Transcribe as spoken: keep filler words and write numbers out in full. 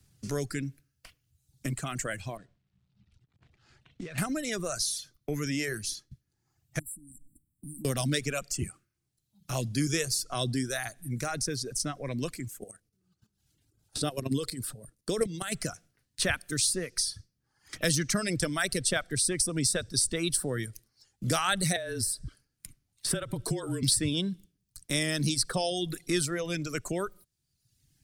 broken and contrite heart. Yet how many of us over the years have said, Lord, I'll make it up to you. I'll do this, I'll do that. And God says, that's not what I'm looking for. That's not what I'm looking for. Go to Micah chapter six. As you're turning to Micah chapter six, let me set the stage for you. God has set up a courtroom scene, and he's called Israel into the court.